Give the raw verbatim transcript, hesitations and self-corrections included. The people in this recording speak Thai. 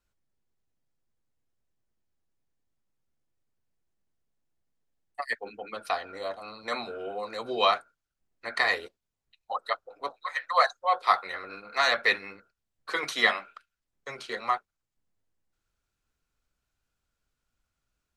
ใช่ผมผมเป็นสายเนื้อทั้งเนื้อหมูเนื้อวัวเนื้อไก่หมดกับผมก็ผมก็เห็นด้วยเพราะว่าผักเนี่ยมันน่าจะเป็นเครื่องเคียงเครื่องเคียงมาก